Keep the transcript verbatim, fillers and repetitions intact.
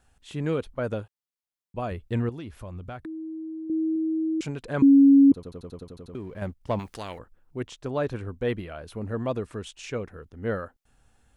She knew it by the by in relief on the back and plum flower, which delighted her baby eyes when her mother first showed her the mirror.